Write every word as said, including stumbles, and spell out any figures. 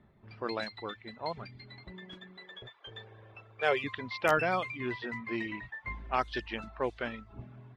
for lamp working only. Now you can start out using the oxygen propane